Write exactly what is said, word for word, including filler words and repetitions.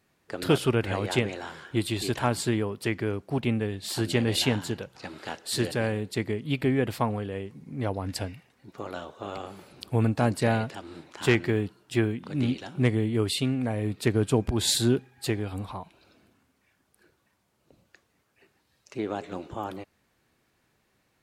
特殊的条件，也就是它是有这个固定的时间的限制的，是在这个一个月的范围内要完成。我们大家这个就你那个有心来这个做布施，这个很好。